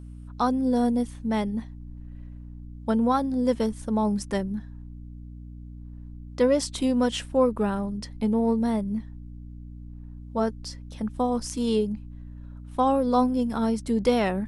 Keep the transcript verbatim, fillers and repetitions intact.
unlearned men, when one liveth amongst them. There is too much foreground in all men. What can far-seeing, far-longing eyes do there,